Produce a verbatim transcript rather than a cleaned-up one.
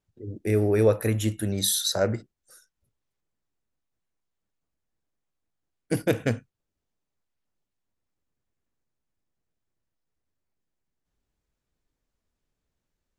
Eu, eu acredito nisso, sabe?